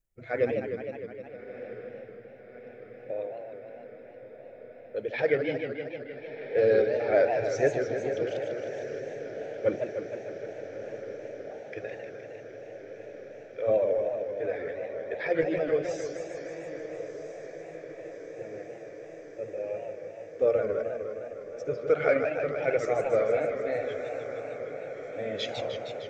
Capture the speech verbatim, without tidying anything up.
حاجه دي. طب الحاجه دي آه، اساسيات الكمبيوتر ولا كده؟ اه كده. الحاجه دي ماوس ولا اختار؟ انا بقى بس تختار حاجه حاجه صعبه. ماشي ماشي.